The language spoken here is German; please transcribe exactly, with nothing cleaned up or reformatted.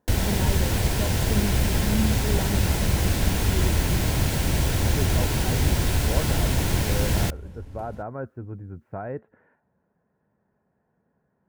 Das war damals ja so diese Zeit,